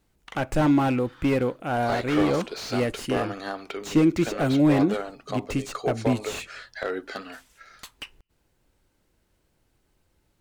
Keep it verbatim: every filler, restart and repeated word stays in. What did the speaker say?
atamalo piero ariyo gi achiel chieng' tich ang'wen gi tich abich.